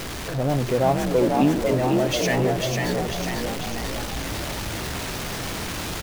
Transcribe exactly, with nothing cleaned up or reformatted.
Because I want to get off, go eat, and then I'm going to strand, strand, strand.